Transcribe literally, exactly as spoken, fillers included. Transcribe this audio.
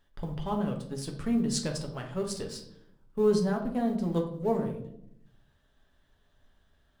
Pompano to the supreme disgust of my hostess, who was now beginning to look worried.